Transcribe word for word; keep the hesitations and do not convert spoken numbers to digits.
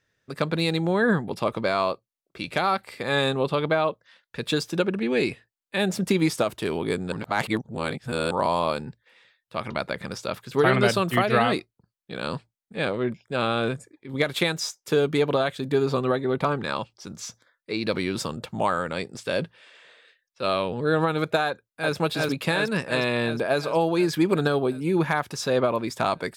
the company anymore. We'll talk about Peacock, and we'll talk about pitches to W W E and some T V stuff too. We'll get into back here, uh, Raw, and talking about that kind of stuff because we're talking doing this on Friday drop. night. You know, yeah, we're uh, we got a chance to be able to actually do this on the regular time now since A E W is on tomorrow night instead. So we're gonna run with that as much as, as we can, as, as, and as, as, as always, as, we want to know what you have to say about all these topics.